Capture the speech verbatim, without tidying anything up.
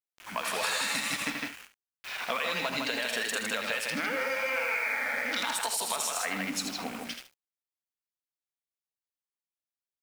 Mal vor. Aber irgendwann hinterher stelle ich dann wieder fest, lass doch sowas sein in Zukunft.